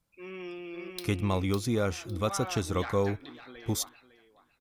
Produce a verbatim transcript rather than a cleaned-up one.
Keď mal Joziáš dvadsaťšesť rokov, pustil